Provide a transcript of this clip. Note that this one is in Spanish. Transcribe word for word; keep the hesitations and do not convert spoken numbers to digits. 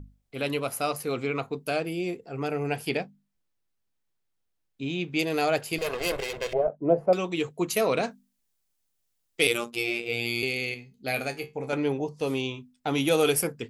El año pasado se volvieron a juntar y armaron una gira. Y vienen ahora a Chile en noviembre. Y en realidad no es algo que yo escuche ahora, pero que eh, la verdad que es por darme un gusto a mi, a mi yo adolescente.